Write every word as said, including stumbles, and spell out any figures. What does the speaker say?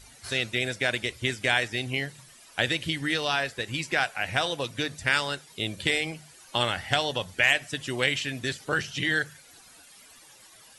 saying Dana's got to get his guys in here. I think he realized that he's got a hell of a good talent in King on a hell of a bad situation this first year.